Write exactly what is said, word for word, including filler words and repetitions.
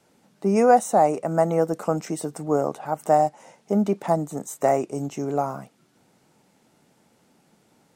The U S A and many other countries of the world have their Independence Day in July.